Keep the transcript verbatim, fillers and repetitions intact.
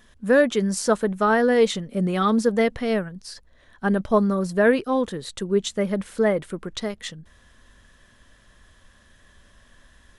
Virgins suffered violation in the arms of their parents, and upon those very altars to which they had fled for protection.